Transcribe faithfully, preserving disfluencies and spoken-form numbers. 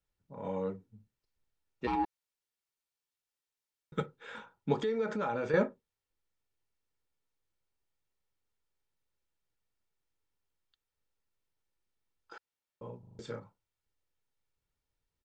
어, 예. 뭐 게임 같은 거 안 하세요? 어, 그죠.